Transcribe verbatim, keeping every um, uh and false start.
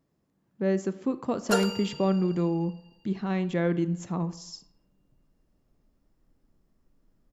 there is a food court selling Fishball Noodle behind Geraldine's house